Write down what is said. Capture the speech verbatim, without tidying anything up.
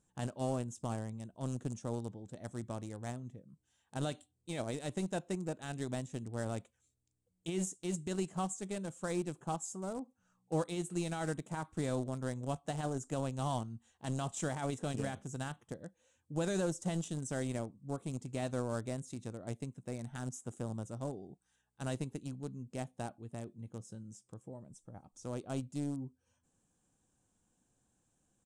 and awe-inspiring and uncontrollable to everybody around him. And like, you know, I, I think that thing that Andrew mentioned where like, is is Billy Costigan afraid of Costello? Or is Leonardo DiCaprio wondering what the hell is going on and not sure how he's going to yeah. react as an actor? Whether those tensions are, you know, working together or against each other, I think that they enhance the film as a whole. And I think that you wouldn't get that without Nicholson's performance, perhaps. So I, I do...